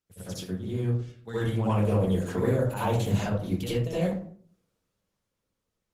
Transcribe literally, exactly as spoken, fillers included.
if that's for you, where do you want to go in your career? I can help you get there.